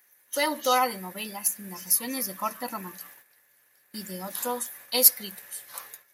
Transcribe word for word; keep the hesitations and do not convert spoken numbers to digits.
Fue autora de novelas y narraciones de corte romántico y de otros escritos.